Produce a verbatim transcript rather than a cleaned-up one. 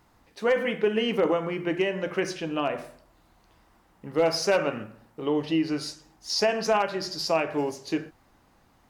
To every believer when we begin the Christian life. In verse seven, the Lord Jesus sends out his disciples to